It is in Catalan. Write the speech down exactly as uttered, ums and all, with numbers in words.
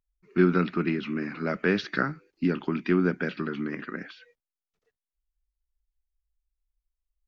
Viu del turisme, la pesca i el cultiu de perles negres.